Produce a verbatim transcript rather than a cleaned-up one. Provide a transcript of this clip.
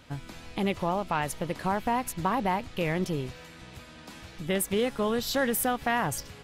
and it qualifies for the Carfax buyback guarantee. This vehicle is sure to sell fast.